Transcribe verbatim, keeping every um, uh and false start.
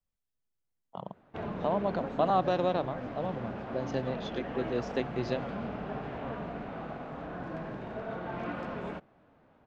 Tamam. Tamam bakalım. Bana haber ver ama. Tamam mı? Ben seni sürekli destekleyeceğim.